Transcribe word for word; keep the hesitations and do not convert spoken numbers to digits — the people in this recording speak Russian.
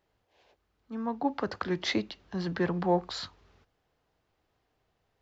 не могу подключить sberbox